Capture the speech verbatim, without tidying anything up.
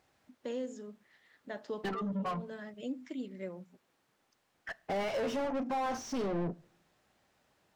o peso da tua coluna, é incrível. É, eu já ouvi falar assim,